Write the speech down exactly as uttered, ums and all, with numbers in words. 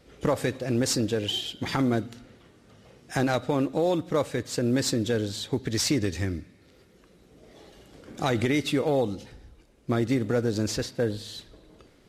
Prophet and Messenger Muhammad, and upon all prophets and messengers who preceded him. I greet you all, my dear brothers and sisters,